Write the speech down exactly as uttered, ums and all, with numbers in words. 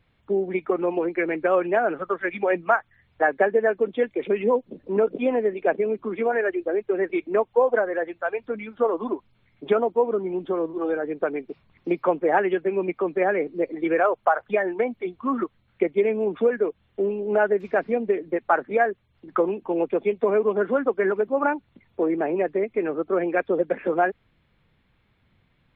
público no hemos incrementado en nada, nosotros seguimos en más. El alcalde de Alconchel, que soy yo, no tiene dedicación exclusiva en el ayuntamiento, es decir, no cobra del ayuntamiento ni un solo duro. Yo no cobro ni un solo duro del ayuntamiento. Mis concejales, yo tengo mis concejales liberados parcialmente incluso, que tienen un sueldo, una dedicación de, de parcial con, con ochocientos euros de sueldo, que es lo que cobran, pues imagínate que nosotros en gastos de personal